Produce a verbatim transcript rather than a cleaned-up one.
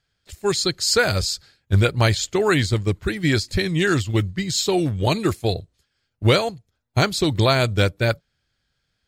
for success and that my stories of the previous ten years would be so wonderful. Well, I'm so glad that that